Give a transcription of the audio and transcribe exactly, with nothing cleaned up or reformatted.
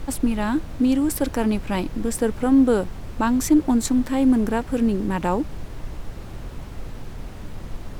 काश्मीरा मिरु सोरखारनिफ्राय बोसोरफ्रोमबो बांसिन अनसुंथाइ मोनग्राफोरनि मादाव